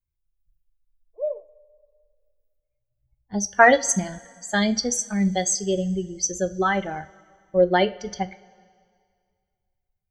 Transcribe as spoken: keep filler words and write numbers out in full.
As part of SNAP, scientists are investigating the uses of LiDAR, or light detect